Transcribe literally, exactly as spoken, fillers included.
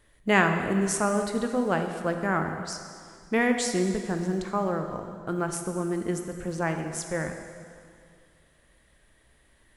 Now, in the solitude of a life like ours, marriage soon becomes intolerable unless the woman is the presiding spirit.